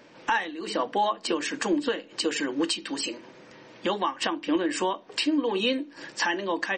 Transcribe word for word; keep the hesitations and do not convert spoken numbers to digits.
爱刘晓波就是重罪，就是无期徒刑。有网上评论说，听录音才能够开